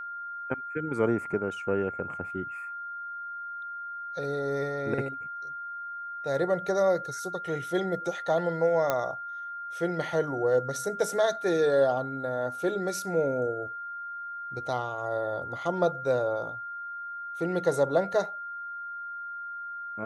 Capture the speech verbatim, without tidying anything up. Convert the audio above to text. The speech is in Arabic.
كان فيلم ظريف كده شوية، كان خفيف. إيه لكن تقريبا كده قصتك للفيلم بتحكي عنه ان هو فيلم حلو. بس انت سمعت عن فيلم اسمه بتاع محمد، فيلم كازابلانكا؟